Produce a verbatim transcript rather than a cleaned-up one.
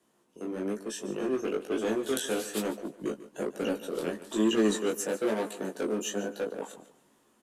Il mio amico signore ve lo presento, Serafino Gubbio, è operatore, gira disgraziato la macchinetta col cinematografo.